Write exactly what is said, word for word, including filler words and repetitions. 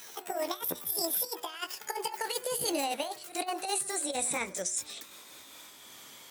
Algunas sin cita contra covid diecinueve durante estos días santos.